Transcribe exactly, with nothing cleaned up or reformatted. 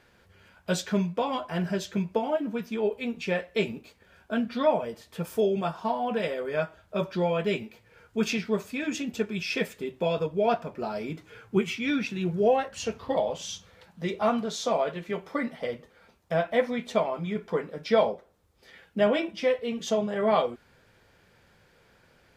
as combi- and has combined with your inkjet ink and dried to form a hard area of dried ink, which is refusing to be shifted by the wiper blade, which usually wipes across the underside of your print head uh, every time you print a job. Now, inkjet inks on their own